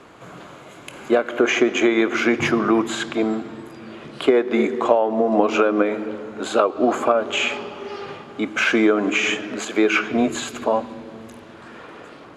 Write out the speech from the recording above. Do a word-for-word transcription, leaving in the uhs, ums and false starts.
Jak to się dzieje w życiu ludzkim, kiedy i komu możemy zaufać i przyjąć zwierzchnictwo?